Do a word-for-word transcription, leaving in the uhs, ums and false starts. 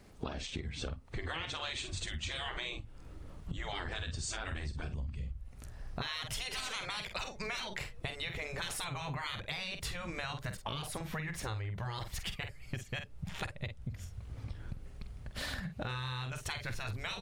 last year. So congratulations to Jeremy. You are headed to Saturday's Bedlam game. Uh, tea time and milk, oat milk, and you can also go grab A two milk. That's awesome for your tummy. Bronze carries it. Thanks. Uh, this texter says milk.